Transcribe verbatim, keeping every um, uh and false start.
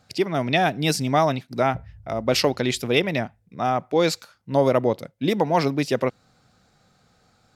активно у меня не занимало никогда большого количества времени на поиск новой работы. Либо, может быть, я просто